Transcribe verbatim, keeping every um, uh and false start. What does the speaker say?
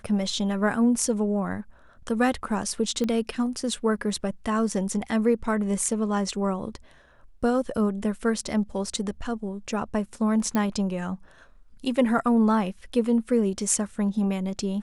commission of our own Civil War, the Red Cross, which today counts its workers by thousands in every part of the civilized world, both owed their first impulse to the pebble dropped by Florence Nightingale, even her own life given freely to suffering humanity.